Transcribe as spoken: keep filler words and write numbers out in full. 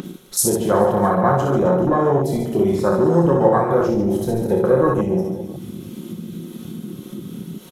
Svedčia o tom aj manželia Dulajovci, ktorí sa dlhodobo angažujú v Centre pre rodinu.